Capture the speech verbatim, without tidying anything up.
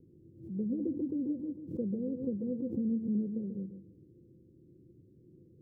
बहुत अच्छी तरीके से सदैव सदैव खाना खाना चाहिए।